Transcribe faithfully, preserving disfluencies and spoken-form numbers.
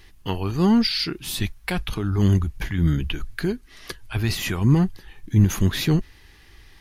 En revanche, ces quatre longues plumes de queue avaient sûrement une fonction.